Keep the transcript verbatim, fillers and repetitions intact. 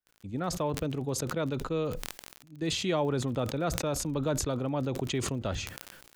din asta pentru că o să creadă că, deși au rezultatele astea, sunt băgați la grămadă cu cei fruntași.